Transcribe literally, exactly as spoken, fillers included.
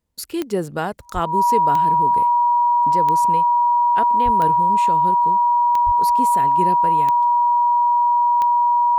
اس کے جذبات قابو سے باہر ہو گئے جب اس نے اپنے مرحوم شوہر کو اس کی سالگرہ پر یاد کیا۔